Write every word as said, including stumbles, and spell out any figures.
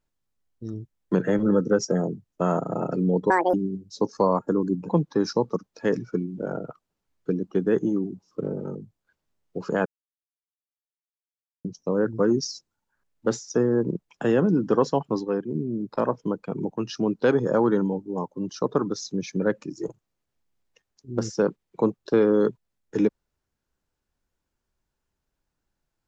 مم. من أيام المدرسة يعني، فالموضوع كان صدفة حلوة جدا. كنت شاطر بتهيألي في ال- في الابتدائي وفي وفي إعدادي، مستواي مم. كويس. بس أيام الدراسة وإحنا صغيرين تعرف ما كان ما كنتش منتبه أوي للموضوع، كنت شاطر بس مش مركز يعني. مم. بس كنت اللي